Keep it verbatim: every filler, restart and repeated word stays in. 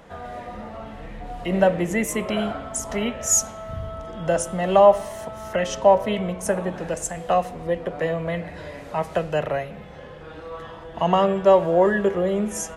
In the busy city streets, the smell of fresh coffee mixed with the scent of wet pavement after the rain. Among the old ruins,